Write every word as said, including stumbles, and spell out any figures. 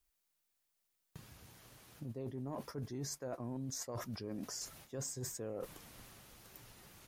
They do not produce their own soft drinks, just the syrup.